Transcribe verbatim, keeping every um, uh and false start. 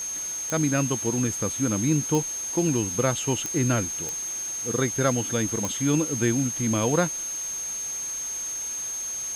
caminando por un estacionamiento con los brazos en alto. Reiteramos la información de última hora.